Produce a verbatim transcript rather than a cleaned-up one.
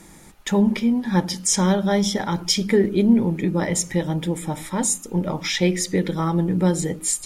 Tonkin hat zahlreiche Artikel in und über Esperanto verfasst und auch Shakespeare-Dramen übersetzt.